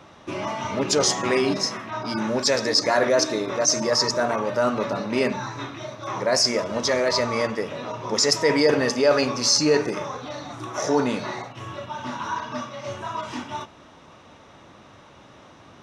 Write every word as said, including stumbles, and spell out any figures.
muchos plays y muchas descargas que casi ya se están agotando también. Gracias, muchas gracias mi gente. Pues este viernes, día veintisiete de junio,